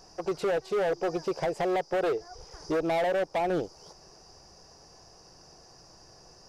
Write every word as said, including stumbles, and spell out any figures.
किसी अच्छी अल्प किसी खाई सारा ये नालर पानी